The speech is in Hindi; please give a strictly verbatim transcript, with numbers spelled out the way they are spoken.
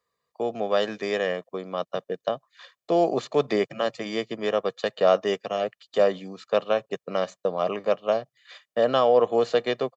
को मोबाइल दे रहे हैं कोई माता-पिता, तो उसको देखना चाहिए कि मेरा बच्चा क्या देख रहा है, क्या यूज़ कर रहा है, कितना इस्तेमाल कर रहा है, है ना? और हो सके तो